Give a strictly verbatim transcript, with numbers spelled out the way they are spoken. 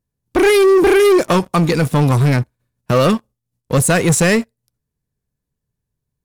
Bring, bring. Oh, I'm getting a phone call. Hang on. Hello? What's that you say?